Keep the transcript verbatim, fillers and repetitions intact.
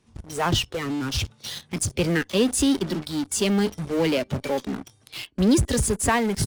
за шпионаж. А теперь на эти и другие темы более подробно. Министр социальных